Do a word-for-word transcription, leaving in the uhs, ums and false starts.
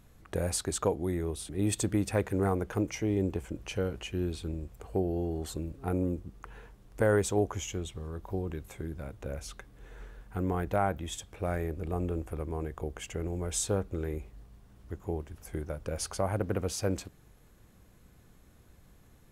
desk. It's got wheels. It used to be taken around the country in different churches and halls, and, and various orchestras were recorded through that desk. And my dad used to play in the London Philharmonic Orchestra and almost certainly recorded through that desk. So I had a bit of a centre